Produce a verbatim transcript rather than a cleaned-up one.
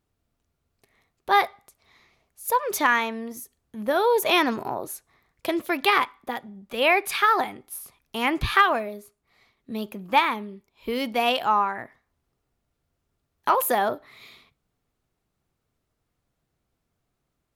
But sometimes those animals can forget that their talents and powers make them who they are. Also,